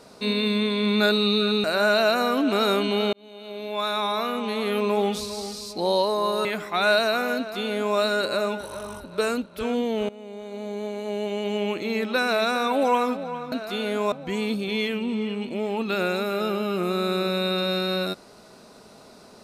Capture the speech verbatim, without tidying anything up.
إن الذين آمنوا وعملوا الصالحات وأخبتوا إلى ربهم